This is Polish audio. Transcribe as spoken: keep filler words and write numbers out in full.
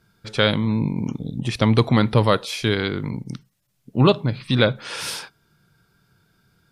Chciałem gdzieś tam dokumentować ulotne chwile